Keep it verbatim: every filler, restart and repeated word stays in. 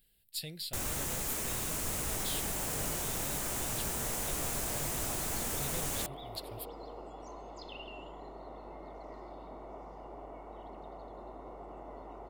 tænke sig,